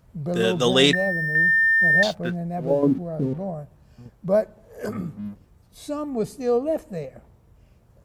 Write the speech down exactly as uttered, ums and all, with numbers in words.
below the, the late Avenue had happened, and that was before I was born. But some was still left there.